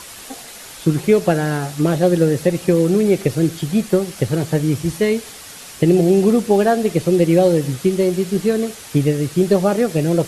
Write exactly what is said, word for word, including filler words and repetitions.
surgió para, más allá de lo de Sergio Núñez, que son chiquitos, que son hasta dieciséis, tenemos un grupo grande que son derivados de distintas instituciones y de distintos barrios que no los